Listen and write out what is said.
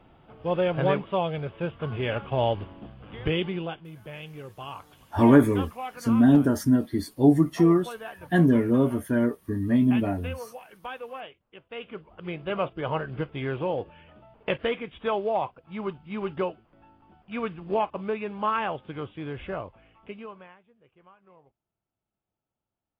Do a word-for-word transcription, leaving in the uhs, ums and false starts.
Well, they have and one they... song in the system here called Baby Let Me Bang Your Box. However, Samantha snapped his overtures and their love affair remained in balance. Were, by the way, if they could, I mean, they must be one hundred fifty years old. If they could still walk, you would you would go, you would walk a million miles to go see their show. Can you imagine? They came out normal.